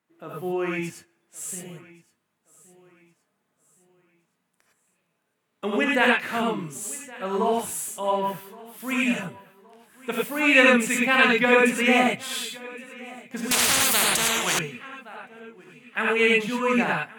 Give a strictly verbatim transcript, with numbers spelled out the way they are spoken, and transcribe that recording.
avoid sin. And with that comes a loss of freedom. The freedom to kind of go to the edge. Because we have that, don't we? And we enjoy that.